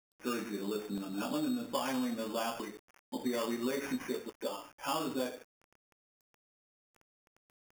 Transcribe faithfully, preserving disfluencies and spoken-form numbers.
really good listening on that one. And then finally, the lastly, will be our relationship with God. How does that